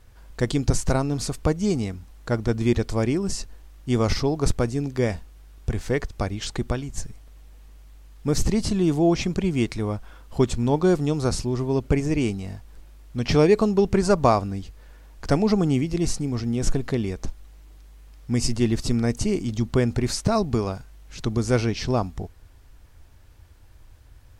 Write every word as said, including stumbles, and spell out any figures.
Каким-то странным совпадением, когда дверь отворилась, и вошел господин Г., префект парижской полиции. Мы встретили его очень приветливо, хоть многое в нем заслуживало презрения. Но человек он был призабавный. К тому же мы не виделись с ним уже несколько лет. Мы сидели в темноте, и Дюпен привстал было, чтобы зажечь лампу.